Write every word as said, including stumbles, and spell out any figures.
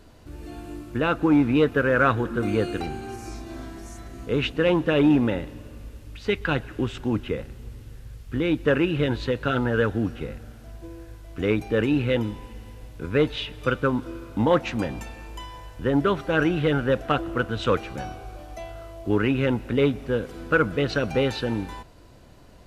Pleacă-i vietre rahută vietri, eștrenta ime, se caci uscuce, pleitărihen se cane rehuce, pleitărihen veci prătă močmen, dendofta rihen de pac prătă sočmen, cu rihen pleită per besa besen,